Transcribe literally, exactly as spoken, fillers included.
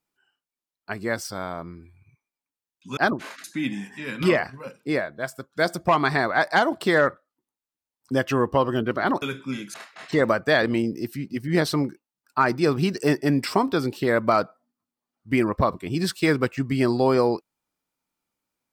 I guess um, I don't speedy. Yeah, no, yeah, right. yeah. That's the that's the problem I have. I, I don't care that you're a Republican. I don't care about that. I mean, if you if you have some idea, he and, and Trump doesn't care about being Republican. He just cares about you being loyal